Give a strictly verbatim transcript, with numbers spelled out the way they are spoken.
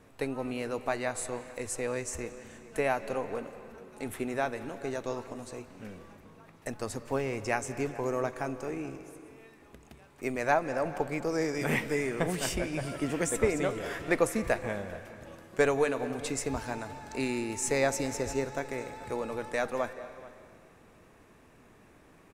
Tengo miedo, Payaso, S O S, Teatro, bueno, infinidades, ¿no? Que ya todos conocéis. Mm. Entonces, pues ya hace tiempo que no las canto y, y me da me da un poquito de, de, de uy, yo qué sé, ¿no? De cositas. Pero bueno, con muchísimas ganas. Y sé a ciencia cierta que, que bueno, que el teatro va